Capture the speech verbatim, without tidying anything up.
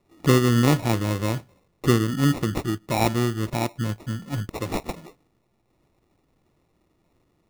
They will know, however, during infantry battle without making impression.